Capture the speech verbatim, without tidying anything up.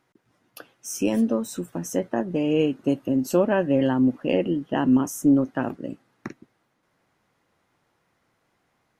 Siendo su faceta de defensora de la mujer la más notable.